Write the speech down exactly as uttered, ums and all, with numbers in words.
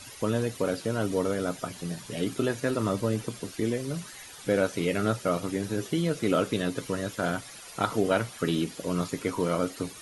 ponle decoración al borde de la página. Y ahí tú le hacías lo más bonito posible, ¿no? Pero así eran unos trabajos bien sencillos y luego al final te ponías a, a jugar Free o no sé qué jugabas tú.